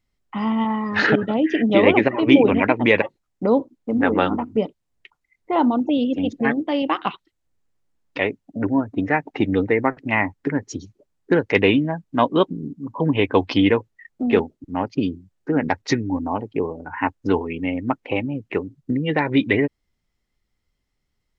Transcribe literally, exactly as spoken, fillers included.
À, ừ đấy, chị nhớ Chị thấy là cái có gia cái vị mùi của nó nó đặc rất là biệt ạ. đúng, cái Dạ mùi của nó đặc vâng. biệt. Thế là món gì? Chính Thịt xác. nướng Tây Bắc à? Cái đúng rồi, chính xác, thịt nướng Tây Bắc Nga, tức là chỉ tức là cái đấy nó, nó ướp không hề cầu kỳ đâu, Ừ. kiểu nó chỉ, tức là đặc trưng của nó là kiểu hạt dổi này, mắc khén này, kiểu những cái gia vị đấy